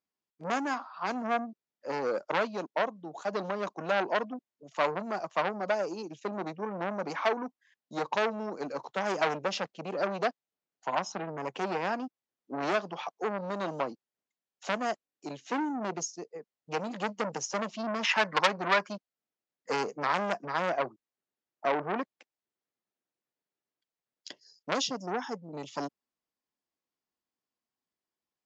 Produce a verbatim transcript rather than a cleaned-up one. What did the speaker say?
منع عنهم آآ رَي الأرض وخَد المَيّة كلّها لأرضه، فهُم فهُم بقى إيه، الفيلم بيدور إن هُم بيحاولوا يقاوموا الإقطاعي أو الباشا الكبير أوي ده في عصر الملكية يعني، وياخدوا حقّهم من المَيّة. فأنا الفيلم بس أ جميل جدًا، بس أنا في مشهد لغاية دلوقتي آآ معلّق معايا أوي، أقوله لِك؟ مشهد لواحد من الفل